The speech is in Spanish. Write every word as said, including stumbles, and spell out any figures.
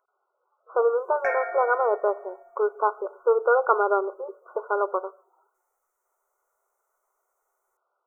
Se alimentan de una amplia gama de peces, crustáceos, sobre todo camarones y cefalópodos.